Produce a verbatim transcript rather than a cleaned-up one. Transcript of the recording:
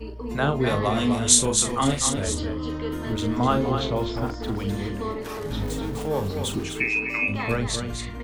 Now we are lying on a sort of ice stage. There is a mild soul path to windward, and corals which embrace us.